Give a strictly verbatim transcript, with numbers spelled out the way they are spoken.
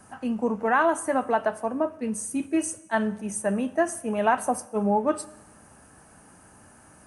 incorporar a la seva plataforma principis antisemites similars als promoguts